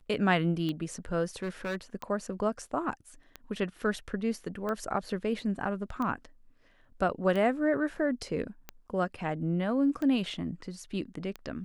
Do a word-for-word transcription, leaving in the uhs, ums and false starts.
It might indeed be supposed to refer to the course of Gluck's thoughts, which had first produced the dwarf's observations out of the pot. But whatever it referred to, Gluck had no inclination to dispute the dictum.